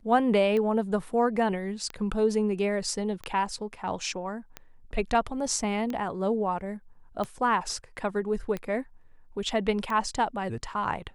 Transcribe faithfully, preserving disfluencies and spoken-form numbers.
One day, one of the four gunners composing the garrison of Castle Calshor picked up on the sand at low water a flask covered with wicker, which had been cast up by the tide.